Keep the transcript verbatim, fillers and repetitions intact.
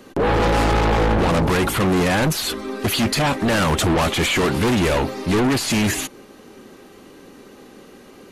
Want a break from the ads? If you tap now to watch a short video, you'll receive